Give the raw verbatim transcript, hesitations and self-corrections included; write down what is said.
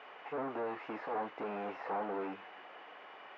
handle his own thing his own way.